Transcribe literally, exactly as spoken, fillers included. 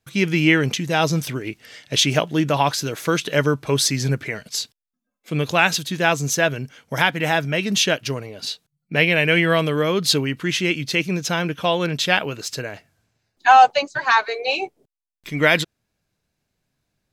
Rookie of the Year in two thousand three as she helped lead the Hawks to their first ever postseason appearance. From the class of two thousand seven, we're happy to have Megan Schutt joining us. Megan, I know you're on the road, so we appreciate you taking the time to call in and chat with us today. Oh, thanks for having me. Congratulations.